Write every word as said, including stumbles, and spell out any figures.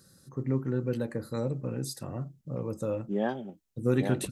Could look a little bit like a ghar, but it's tar uh, with a, yeah. a vertical yeah.